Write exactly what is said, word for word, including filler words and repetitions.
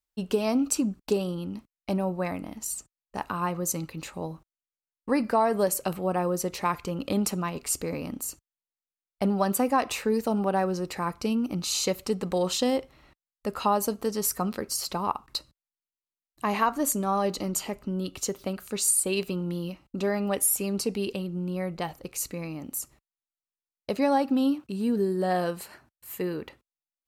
began to gain an awareness that I was in control, regardless of what I was attracting into my experience. And once I got truth on what I was attracting and shifted the bullshit, the cause of the discomfort stopped. I have this knowledge and technique to thank for saving me during what seemed to be a near-death experience. If you're like me, you love food.